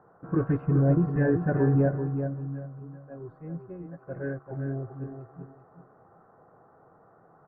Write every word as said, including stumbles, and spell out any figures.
Profesional se ha desarrollado ya en la docencia y la carrera como docente.